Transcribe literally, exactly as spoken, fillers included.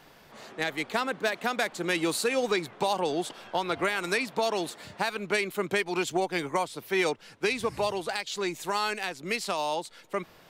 Now, if you come, it back, come back to me, you'll see all these bottles on the ground, and these bottles haven't been from people just walking across the field. These were bottles actually thrown as missiles from...